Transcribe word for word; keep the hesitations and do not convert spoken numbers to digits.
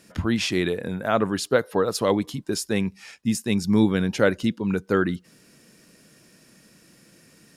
appreciate it. And out of respect for it, that's why we keep this thing, these things moving and try to keep them to thirty.